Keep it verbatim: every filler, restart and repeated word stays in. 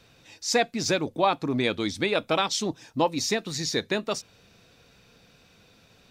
C E P zero quatro seis dois seis, novecentos e setenta